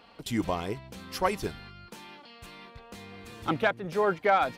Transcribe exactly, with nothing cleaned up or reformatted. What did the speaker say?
To you by Triton. I'm Captain George Gods.